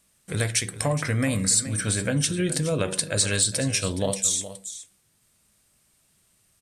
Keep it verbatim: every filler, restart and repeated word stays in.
Electric Park remains, which was eventually redeveloped as residential lots.